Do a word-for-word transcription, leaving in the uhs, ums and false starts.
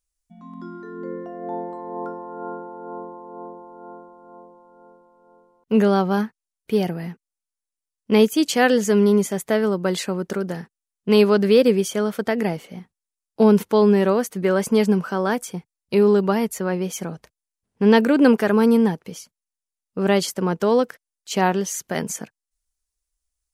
Глава первая. Найти Чарльза мне не составило большого труда. На его двери висела фотография. Он в полный рост в белоснежном халате и улыбается во весь рот. На нагрудном кармане надпись: врач-стоматолог Чарльз Спенсер.